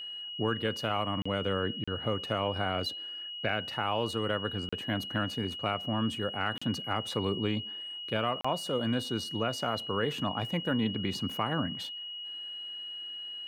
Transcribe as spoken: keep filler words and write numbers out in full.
word gets out on whether your hotel has bad towels or whatever because of the transparency of these platforms, your actions absolutely get out. Also, and this is less aspirational, I think there need to be some firings.